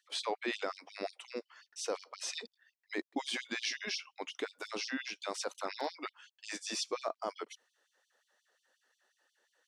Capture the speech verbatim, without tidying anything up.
absorber, il a un bon menton, ça va passer. Mais aux yeux des juges, en tout cas d'un juge d'un certain angle, ils se disent pas, ah bah